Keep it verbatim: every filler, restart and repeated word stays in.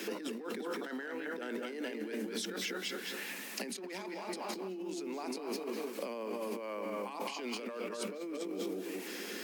his work is primarily done in and with the Scriptures. And so we have lots of tools and lots of, of uh, options at our disposal.